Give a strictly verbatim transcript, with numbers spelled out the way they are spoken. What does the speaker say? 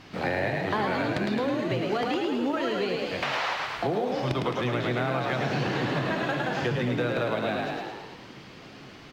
Eh? Ah, molt bé, ho ha dit molt bé. Uf, no t'ho pots ni imaginar les ganes que tinc de treballar.